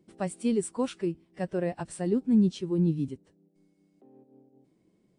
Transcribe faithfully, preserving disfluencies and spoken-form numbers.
В постели с кошкой, которая абсолютно ничего не видит.